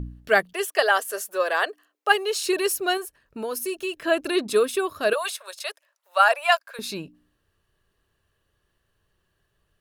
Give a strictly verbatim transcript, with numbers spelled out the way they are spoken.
Practice classes دوران پننس شرس منٛز موسیقی خٲطرٕ جوش و خروش وٕچھتھ واریاہ خوشی۔